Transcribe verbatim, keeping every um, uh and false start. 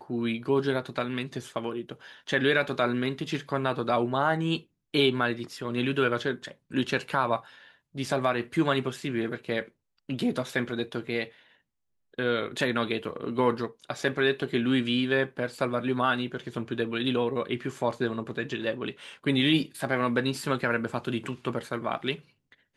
cui Gojo era totalmente sfavorito. Cioè, lui era totalmente circondato da umani e maledizioni. E lui doveva, cer- cioè, lui cercava di salvare più umani possibile perché Geto ha sempre detto che. Eh, cioè, no, Geto, Gojo ha sempre detto che lui vive per salvare gli umani perché sono più deboli di loro e i più forti devono proteggere i deboli. Quindi lui sapevano benissimo che avrebbe fatto di tutto per salvarli.